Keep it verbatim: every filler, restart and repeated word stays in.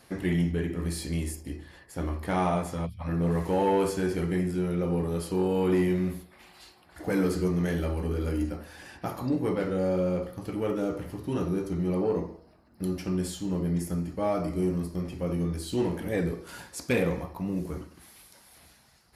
sempre i liberi professionisti, stanno a casa, fanno le loro cose, si organizzano il lavoro da soli. Quello secondo me è il lavoro della vita. Ah, comunque per, eh, per quanto riguarda, per fortuna, ti ho detto il mio lavoro, non c'ho nessuno che mi sta antipatico, io non sto antipatico a nessuno, credo, spero, ma comunque